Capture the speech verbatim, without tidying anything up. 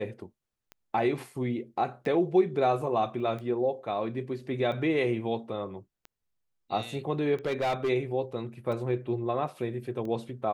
certo? Aí eu fui até o Boi Brasa lá pela via local e depois peguei a B R voltando. Assim, Hum, quando eu ia pegar a B R voltando, que faz um retorno lá na frente, em frente ao hospital,